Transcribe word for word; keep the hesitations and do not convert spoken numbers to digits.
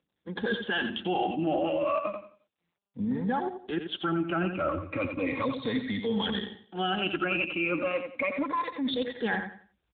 percent more. No, it's from Geico, because they help save people money. Well, I hate to break it to you, but Geico got it from Shakespeare.